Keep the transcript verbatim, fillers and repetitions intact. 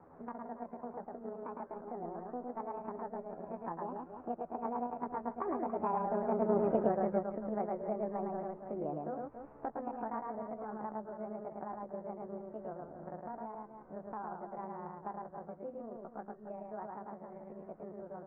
Bardzo dużych osób mieszkańców Częstochowy. Pięciu galeriach handlowych w Rzeszowie. Jest jeszcze galeria handlowa sama zabiegała do Urzędu Miejskiego, żeby obsługiwać ze względu na ilość klientów. Potem jako rada wyszedłam prawo złożymy te sprawy do Urzędu Miejskiego w Wrocławiu. Została odebrana bardzo pozytywnie i po komisji była szansa, że rzeczywiście tym służbom